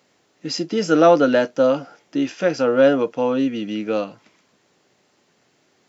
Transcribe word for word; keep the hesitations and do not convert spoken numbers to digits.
if cities allow the latter the effects on rent will probably be bigger